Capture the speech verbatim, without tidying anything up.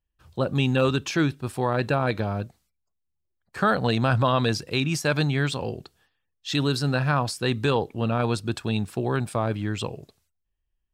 Let me know the truth before I die, God. Currently, my mom is eighty-seven years old. She lives in the house they built when I was between four and five years old.